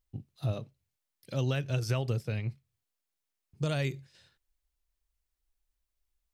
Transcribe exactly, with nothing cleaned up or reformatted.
uh, a, Le- a Zelda thing. But I,